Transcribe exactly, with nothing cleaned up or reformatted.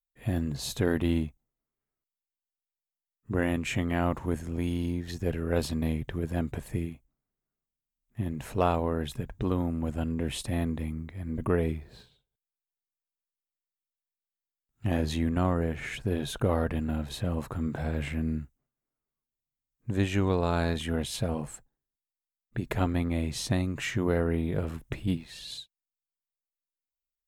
and sturdy, branching out with leaves that resonate with empathy and flowers that bloom with understanding and grace. As you nourish this garden of self-compassion, visualize yourself becoming a sanctuary of peace,